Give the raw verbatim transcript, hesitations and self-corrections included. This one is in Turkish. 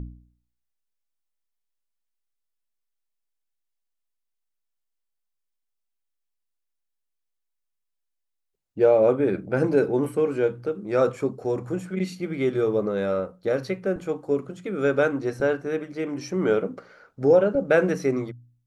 Ya abi ben de onu soracaktım. Ya çok korkunç bir iş gibi geliyor bana ya. Gerçekten çok korkunç gibi ve ben cesaret edebileceğimi düşünmüyorum. Bu arada ben de senin gibi